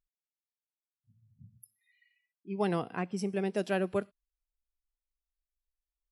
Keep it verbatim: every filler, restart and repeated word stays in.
Y bueno, aquí simplemente otro aeropuerto